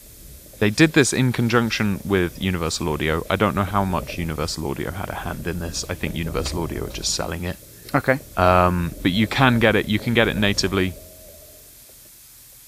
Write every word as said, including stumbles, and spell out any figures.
They did this in conjunction with Universal Audio. I don't know how much Universal Audio had a hand in this. I think Universal Audio are just selling it. Okay. Um, but you can get it. You can get it natively.